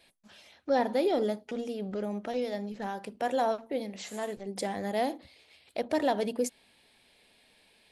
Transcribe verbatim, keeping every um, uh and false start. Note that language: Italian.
Guarda, io ho letto un libro un paio di anni fa che parlava proprio di uno scenario del genere e parlava di questi